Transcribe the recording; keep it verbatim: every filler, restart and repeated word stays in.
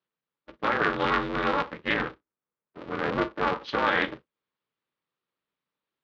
The fire alarm went off again. When I looked outside,